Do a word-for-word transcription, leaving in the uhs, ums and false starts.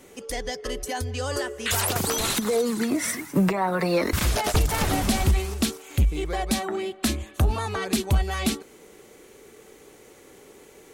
De Cristian Dior, la Davis Gabriel. Y bebe wiki, fuma marihuana y